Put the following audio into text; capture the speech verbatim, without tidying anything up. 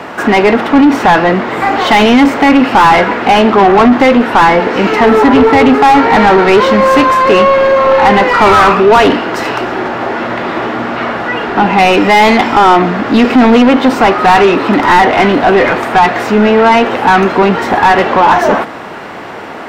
negative twenty-seven, shininess thirty-five, angle one thirty-five, intensity thirty-five, and elevation sixty, and a color of white. Okay, then um, you can leave it just like that, or you can add any other effects you may like. I'm going to add a glass effect.